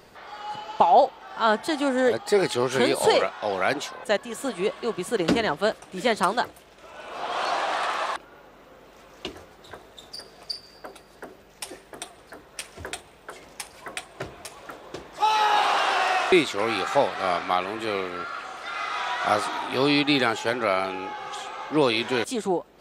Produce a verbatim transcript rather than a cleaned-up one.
保啊，这就是这个球是一偶然偶然球，在第四局六比四领先两分，底线长的。这球以后啊，马龙就啊，由于力量旋转弱于对技术